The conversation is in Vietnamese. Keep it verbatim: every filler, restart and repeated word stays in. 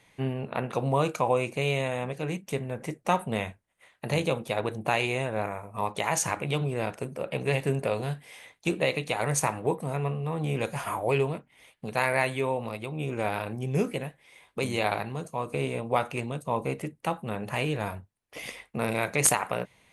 Ừm, anh cũng mới coi cái, a, mấy cái clip trên, a, TikTok nè, anh thấy trong chợ Bình Tây á là họ chả sạp nó giống như là tưởng tượng em có thể tưởng tượng á, trước đây cái chợ nó sầm uất nó nó như là cái hội luôn á, người ta ra vô mà giống như là như nước vậy đó. Bây giờ anh mới coi cái qua kia mới coi cái TikTok nè, anh thấy là, à, cái sạp, à